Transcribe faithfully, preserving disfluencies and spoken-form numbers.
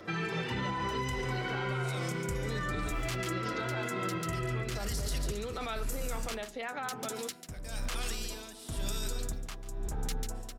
Minuten, aber das hing auch von der Fähre ab.